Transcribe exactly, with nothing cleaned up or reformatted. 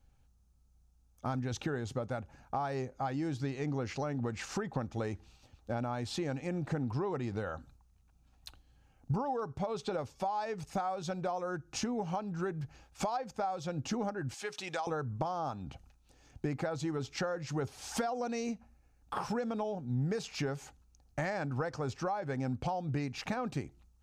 I'm just curious about that. I, I use the English language frequently, and I see an incongruity there. Brewer posted a five thousand two hundred fifty dollar bond because he was charged with felony criminal mischief and reckless driving in Palm Beach County.